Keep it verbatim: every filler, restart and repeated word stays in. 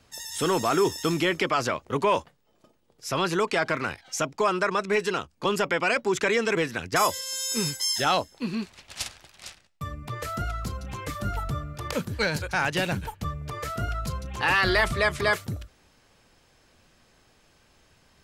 सुनो बालू, तुम गेट के पास जाओ। रुको, समझ लो क्या करना है। सबको अंदर मत भेजना। कौन सा पेपर है पूछ कर ही अंदर भेजना। जाओ जाओ। आ जाना। Left left left.